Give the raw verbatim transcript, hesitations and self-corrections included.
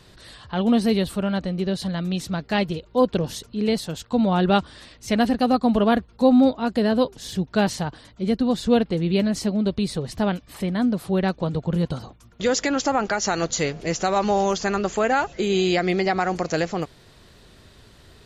Algunos de ellos fueron atendidos en la misma calle. Otros, ilesos como Alba, se han acercado a comprobar cómo ha quedado su casa. Ella tuvo suerte, vivía en el segundo piso. Estaban cenando fuera cuando ocurrió todo. Yo es que no estaba en casa anoche. Estábamos cenando fuera y a mí me llamaron por teléfono.